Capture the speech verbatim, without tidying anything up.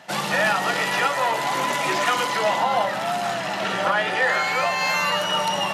Yeah, look at Jumbo is coming to a halt right here.